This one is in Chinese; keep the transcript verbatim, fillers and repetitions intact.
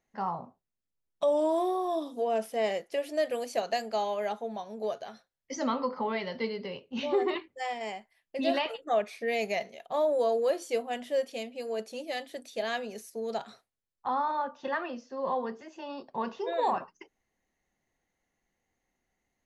糕，哦，哇塞，就是那种小蛋糕，然后芒果的。就是芒果口味的，对对对。哇塞，感觉很你嘞？好吃诶，感觉。哦，我我喜欢吃的甜品，我挺喜欢吃提拉米苏的。哦，提拉米苏哦，我之前我听过，嗯，